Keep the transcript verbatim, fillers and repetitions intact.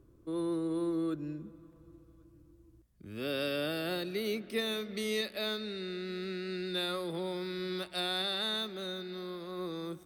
ذلك بأنهم آمنوا